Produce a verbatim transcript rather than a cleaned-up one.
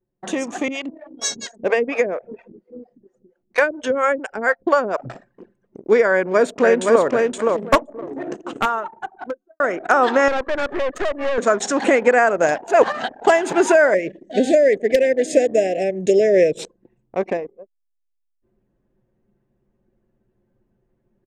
To feed the baby goat. Come join our club. We are in West Plains, West Florida. Plains, Florida. Oh, uh, Missouri. Oh man, I've been up here ten years. I still can't get out of that. So, Plains, Missouri. Missouri. Forget I ever said that. I'm delirious. Okay.